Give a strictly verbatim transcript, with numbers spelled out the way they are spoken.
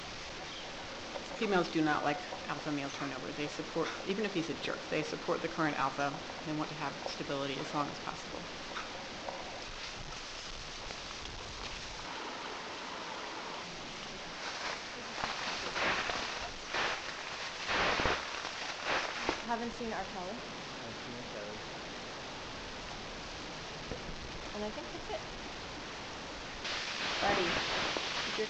Females do not like alpha male turnover. They support, even if he's a jerk, they support the current alpha. They want to have stability as long as possible. Haven't seen R. Kelly. I've seen R. Kelly. And I think that's it. Buddy, is your